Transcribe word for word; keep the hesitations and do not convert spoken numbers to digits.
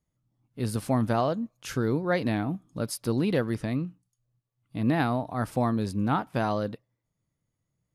Is the form valid? True right now. Let's delete everything. And now our form is not valid.